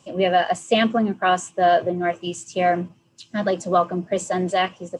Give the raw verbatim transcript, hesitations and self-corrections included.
We have a, a sampling across the, the Northeast here. I'd like to welcome Chris Senzak. He's the